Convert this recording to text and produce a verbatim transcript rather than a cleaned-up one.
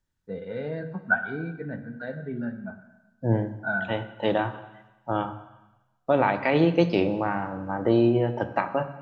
để thúc đẩy cái nền kinh tế nó đi lên mà. Ừ, À, thì thì đó. Ờ, với lại cái cái chuyện mà mà đi thực tập á,